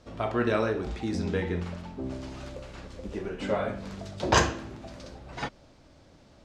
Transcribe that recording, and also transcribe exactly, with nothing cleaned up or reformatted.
Pappardelle with peas and bacon. Give it a try.